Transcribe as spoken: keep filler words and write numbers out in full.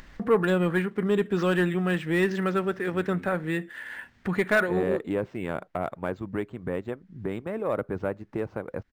Não tem problema, eu vejo o primeiro episódio ali umas vezes, mas eu vou, eu vou tentar ver. Porque, cara, é, o... E assim, a, a, mas o Breaking Bad é bem melhor, apesar de ter essa, essa